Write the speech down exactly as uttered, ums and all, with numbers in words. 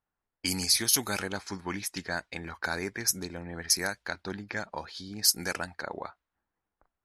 Inició su carrera futbolística en los cadetes de la Universidad Católica O'Higgins de Rancagua.